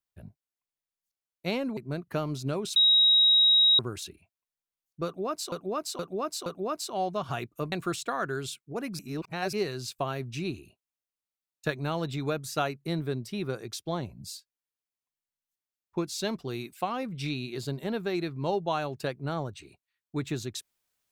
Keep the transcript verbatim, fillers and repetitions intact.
And with comes no controversy. But what's but what's but what's but what's all the hype of? And for starters, what exactly is five G? Technology website Inventiva explains. Put simply, five G is an innovative mobile technology which is expected